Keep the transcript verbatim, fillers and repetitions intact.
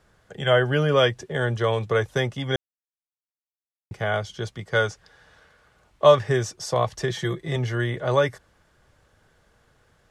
you know, I really liked Aaron Jones, but I think even cast just because of his soft tissue injury. I like